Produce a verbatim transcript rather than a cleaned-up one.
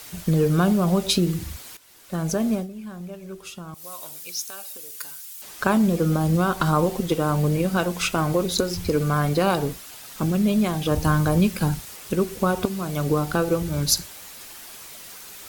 Nibimanywaho ki Tanzania n'ihanga ririkushangwa omu East Africa kandi nirimanywa ahabw'okugira ngu niyo harikushangwa orushozi Kilimanjaro hamwe n'enyanja Tanganyika erikukwata omwanya gwa kabiri omu nsi.